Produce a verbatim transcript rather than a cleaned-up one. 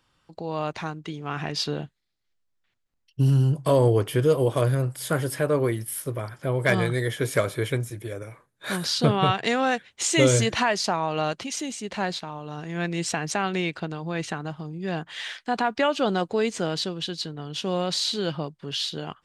过汤底吗？还是嗯，哦，我觉得我好像算是猜到过一次吧，但我感觉嗯那个是小学生级别的。嗯是吗？因为信息对，太少了，听信息太少了，因为你想象力可能会想得很远。那它标准的规则是不是只能说是和不是啊？